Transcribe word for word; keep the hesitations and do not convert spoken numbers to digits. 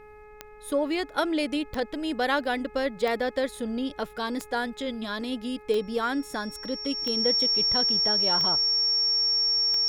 Soviet हमले दी ठत्तमीं ब'रा गंढ पर जैदातर सुन्नी अफगानिस्तान च ञ्याणें गी तेबियान सांस्कृतिक केंद्र च किट्ठा कीता गेआ हा।